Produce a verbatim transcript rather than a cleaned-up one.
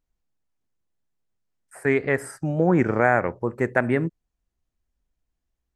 Sí, es muy raro, porque también